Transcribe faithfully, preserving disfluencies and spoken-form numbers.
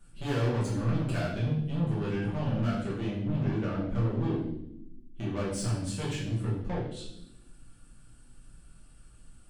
Hio was a Marine captain invalided home after being wounded on Peleliu. He writes science fiction for the pulps.